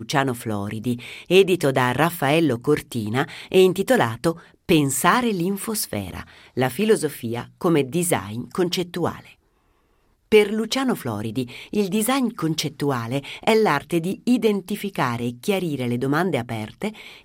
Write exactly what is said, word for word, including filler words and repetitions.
Luciano Floridi, edito da Raffaello Cortina e intitolato Pensare l'infosfera, la filosofia come design concettuale. Per Luciano Floridi, il design concettuale è l'arte di identificare e chiarire le domande aperte